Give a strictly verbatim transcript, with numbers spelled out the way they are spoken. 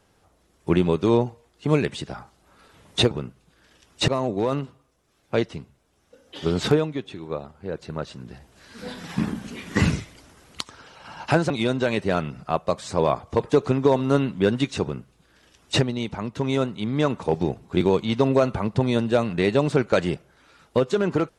우리 모두 힘을 냅시다. 최근 최강욱 의원 화이팅. 무슨 서영교 최고가 해야 제맛인데. 한상 위원장에 대한 압박 수사와 법적 근거 없는 면직 처분, 최민희 방통위원 임명 거부, 그리고 이동관 방통위원장 내정설까지 어쩌면 그렇게